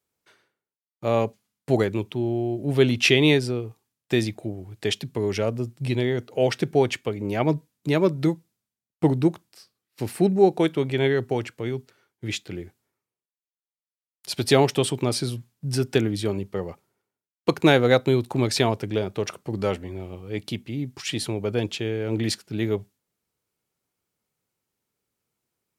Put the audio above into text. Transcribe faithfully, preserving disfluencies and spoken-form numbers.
а, поредното увеличение за тези клубове. Те ще продължават да генерират още повече пари. Няма, няма друг продукт в футбола, който генерира повече пари от Висшата лига. Специално, що се отнася за, за телевизионни права. Пък най-вероятно и от комерциалната гледна точка продажби на екипи. И почти съм убеден, че английската лига